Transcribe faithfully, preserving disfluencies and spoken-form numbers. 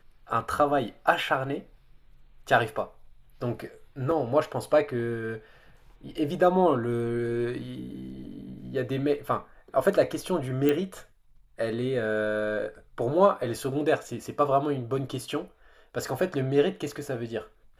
un travail acharné, tu n'y arrives pas. Donc, non, moi je pense pas que. Évidemment, le... il y a des. mé- Enfin, en fait, la question du mérite, elle est. euh, Pour moi, elle est secondaire. C'est c'est pas vraiment une bonne question. Parce qu'en fait, le mérite, qu'est-ce que ça veut dire?